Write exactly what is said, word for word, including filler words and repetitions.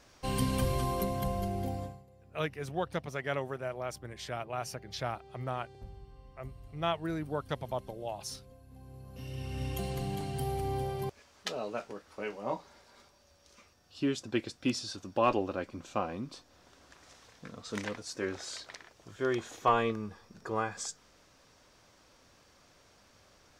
Like, as worked up as I got over that last minute shot, last second shot, I'm not, I'm not really worked up about the loss. Well, that worked quite well. Here's the biggest pieces of the bottle that I can find. And also notice there's very fine glass